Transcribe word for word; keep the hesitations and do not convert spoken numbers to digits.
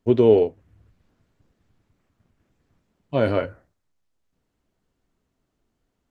ほど。はいはい。